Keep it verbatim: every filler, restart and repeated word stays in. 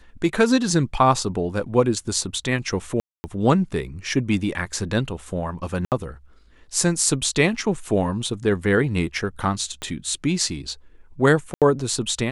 Because it is impossible that what is the substantial form of one thing should be the accidental form of another, since substantial forms of their very nature constitute species, wherefore the substantial